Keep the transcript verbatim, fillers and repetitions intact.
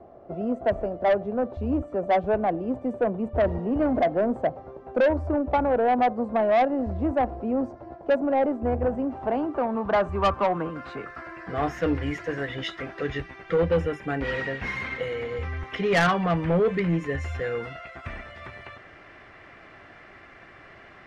Revista Central de Notícias, a jornalista e sambista Lilian Bragança trouxe um panorama dos maiores desafios que as mulheres negras enfrentam no Brasil atualmente. Nós sambistas, a gente tentou de todas as maneiras é, criar uma mobilização